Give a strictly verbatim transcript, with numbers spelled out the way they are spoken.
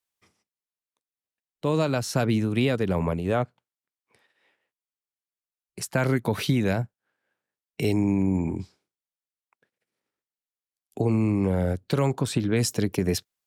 Toda la sabiduría de la humanidad está recogida en un uh, tronco silvestre que después